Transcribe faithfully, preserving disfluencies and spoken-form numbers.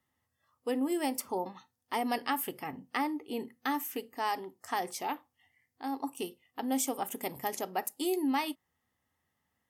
When we went home, I am an African, and in African culture, um, okay, I'm not sure of African culture, but in my